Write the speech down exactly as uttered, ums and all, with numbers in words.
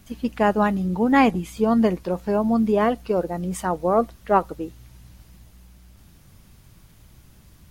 clasificado a ninguna edición del Trofeo Mundial que organiza World Rugby.